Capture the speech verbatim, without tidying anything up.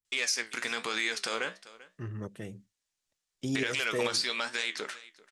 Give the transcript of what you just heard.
Y hace porque no he podido hasta ahora. Mm, ok. Y Pero claro, como ha este, sido más de editor.